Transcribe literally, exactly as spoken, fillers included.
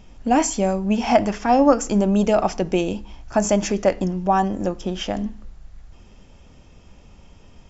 last year we had the fireworks in the middle of the bay concentrated in one location